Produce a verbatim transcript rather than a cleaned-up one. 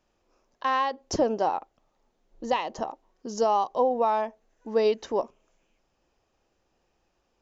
attend that the overweight